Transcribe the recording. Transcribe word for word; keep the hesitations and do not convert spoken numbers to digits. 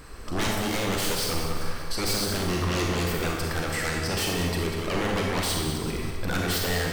with the English system. So this is going to be a great way for them to kind of transition into it a little bit more smoothly and understand